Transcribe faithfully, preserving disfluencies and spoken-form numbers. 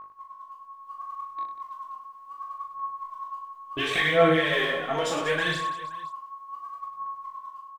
Yo es que creo que ambas opciones